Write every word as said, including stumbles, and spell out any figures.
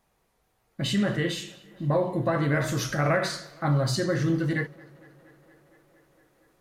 Així mateix, va ocupar diversos càrrecs en la seva junta directiva.